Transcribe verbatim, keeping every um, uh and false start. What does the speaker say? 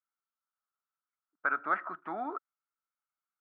Pero tú, escu- tú